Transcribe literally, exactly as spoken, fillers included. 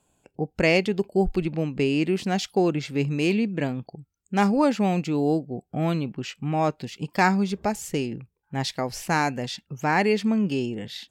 O prédio do Corpo de Bombeiros nas cores vermelho e branco. Na rua João Diogo, ônibus, motos e carros de passeio. Nas calçadas, várias mangueiras.